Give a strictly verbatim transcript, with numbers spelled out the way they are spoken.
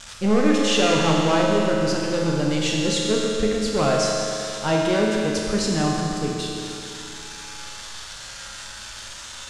In order to show how widely representative of the nation this group of pickets was, I give its personnel complete.